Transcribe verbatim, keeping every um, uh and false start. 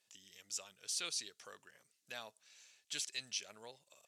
the Amazon Associate Program. Now, just in general, uh,